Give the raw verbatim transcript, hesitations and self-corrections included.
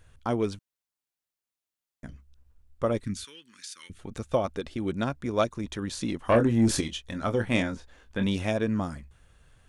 I was but I consoled myself with the thought that he would not be likely to receive harder usage in other hands than he had in mine.